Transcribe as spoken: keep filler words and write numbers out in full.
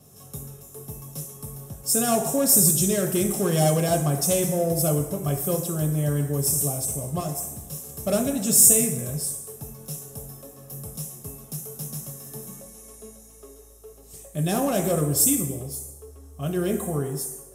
So now, of course, as a generic inquiry, I would add my tables, I would put my filter in there, invoices last twelve months. But I'm going to just save this. And now when I go to receivables, under inquiries,